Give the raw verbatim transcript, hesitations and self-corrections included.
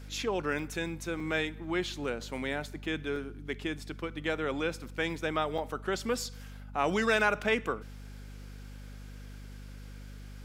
children tend to make wish lists. When we ask the kid to, the kids to put together a list of things they might want for Christmas, uh, we ran out of paper.